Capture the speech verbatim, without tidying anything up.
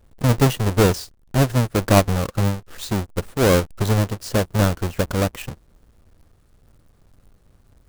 In addition to this, everything that Gardiner only perceived before presented itself now to his recollection.